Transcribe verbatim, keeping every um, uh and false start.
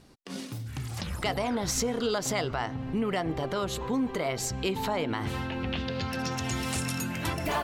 Cadena SER La Selva, noranta-dos punt tres F M.